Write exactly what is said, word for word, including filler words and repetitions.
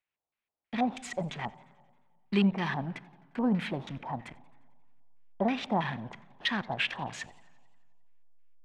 Rechts entlang. Linke Hand, Grünflächenkante. Rechter Hand, Schaperstraße.